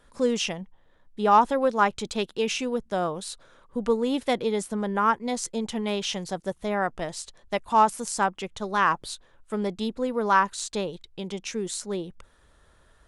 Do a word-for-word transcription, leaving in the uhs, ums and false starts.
Conclusion. The author would like to take issue with those who believe that it is the monotonous intonations of the therapist that cause the subject to lapse from the deeply relaxed state into true sleep.